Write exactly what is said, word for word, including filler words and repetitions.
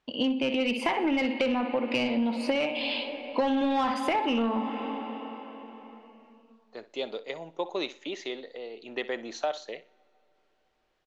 interiorizarme en el tema porque no sé cómo hacerlo. Te entiendo, es un poco difícil eh, independizarse